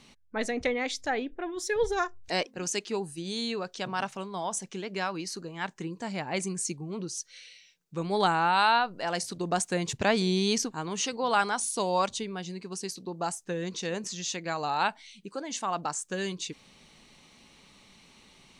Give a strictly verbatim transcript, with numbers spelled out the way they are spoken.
Mas a internet tá aí pra você usar. É, pra você que ouviu, aqui a Mara falando, nossa, que legal isso, ganhar trinta reais em segundos. Vamos lá, ela estudou bastante pra isso, ela não chegou lá na sorte, eu imagino que você estudou bastante antes de chegar lá. E quando a gente fala bastante...